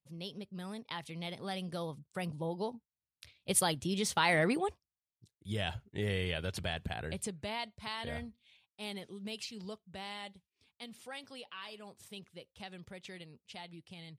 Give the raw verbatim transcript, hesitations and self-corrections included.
Nate McMillan after letting go of Frank Vogel. It's like, do you just fire everyone? Yeah, yeah, yeah. yeah. That's a bad pattern. It's a bad pattern, yeah. and it makes you look bad. And frankly, I don't think that Kevin Pritchard and Chad Buchanan